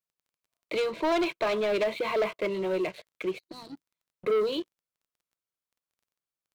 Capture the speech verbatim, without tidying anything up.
Triunfó en España gracias a las telenovelas "Cristal", "Rubí",